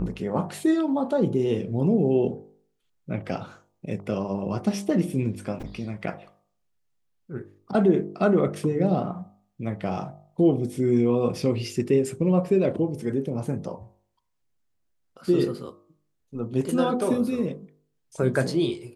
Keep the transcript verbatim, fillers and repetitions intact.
なんだっけ、惑星をまたいで物を、なんか、えっと、渡したりするのに使うんだっけ、なんか、うん。ある、ある惑星が、なんか、鉱物を消費してて、そこの惑星では鉱物が出てませんと。そうそうで、そう。そのって別の惑なると、その、星で、そういう価値そう、に